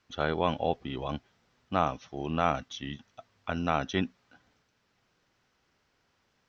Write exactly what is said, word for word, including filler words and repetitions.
才旺欧比王纳弗纳吉安纳金。